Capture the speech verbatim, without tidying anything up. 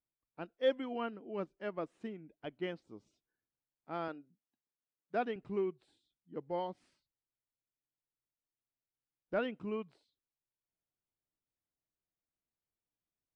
and everyone who has ever sinned against us. And that includes your boss. That includes